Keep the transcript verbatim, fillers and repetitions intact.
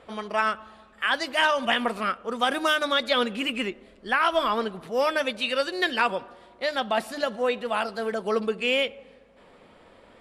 பண்ணுறான், அதுக்காக அவன் பயன்படுத்துறான். ஒரு வருமானமாச்சு அவனுக்கு இருக்குது, லாபம் அவனுக்கு போனை வச்சுக்கிறது இன்னும் லாபம். ஏன்னா பஸ்ஸில் போயிட்டு வாரத்தை விட கொழும்புக்கு